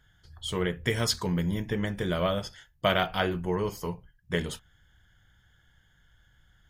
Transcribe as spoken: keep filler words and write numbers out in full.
sobre tejas convenientemente lavadas para alborozo de los